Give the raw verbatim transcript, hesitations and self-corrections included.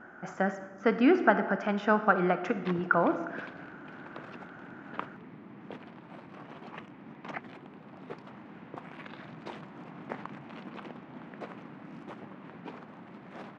seduced by the potential for electric vehicles,